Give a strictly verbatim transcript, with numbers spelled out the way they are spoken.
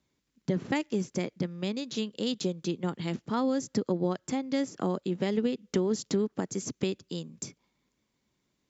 The fact is that the managing agent did not have powers to award tenders or evaluate those to participate in